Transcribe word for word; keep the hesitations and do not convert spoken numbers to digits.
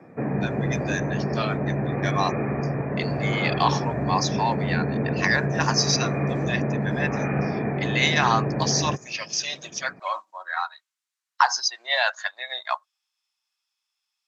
مهتم جدًا إني أشتغل جنب الجامعة، إني أخرج مع أصحابي، يعني الحاجات دي حاسسها من ضمن اهتماماتي اللي هي هتأثّر في شخصيتي بشكل أكبر يعني، حاسس إن هي هتخلّيني أب